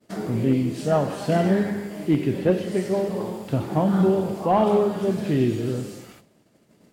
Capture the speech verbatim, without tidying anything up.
from being self-centered, egotistical, to humble followers of Jesus.